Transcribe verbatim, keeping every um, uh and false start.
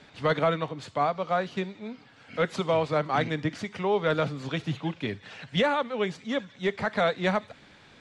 Ich war gerade noch im Spa-Bereich hinten. Ötze war aus seinem eigenen Dixie-Klo. Wir lassen es richtig gut gehen. Wir haben übrigens, ihr, ihr Kacker, ihr habt